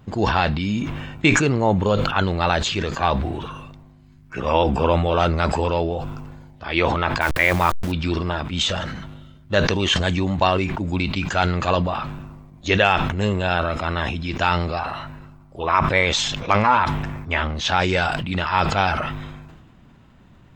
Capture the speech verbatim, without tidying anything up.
ku Hadi pikeun ngobrol anu ngalacir kabur. Goro-goromolan ngagorowok, tayohna katemak bujurna pisan, da terus ngajumpali ku gulitikan kalebak. Jedak nengar kana hiji tanggal, kulapes lengak nyang saya dina akar.